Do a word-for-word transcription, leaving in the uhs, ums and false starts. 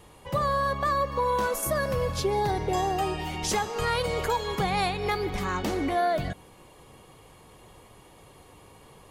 Qua bao mùa xuân chờ đợi, rằng anh không về năm tháng đời.